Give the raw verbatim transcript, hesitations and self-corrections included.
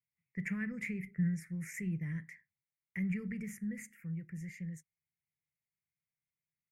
The tribal chieftains will see that, and you'll be dismissed from your position as